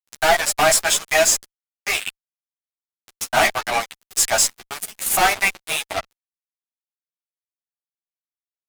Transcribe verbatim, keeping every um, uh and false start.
Tonight is my special guest, me. Tonight we're going to discuss the movie Finding Nemo.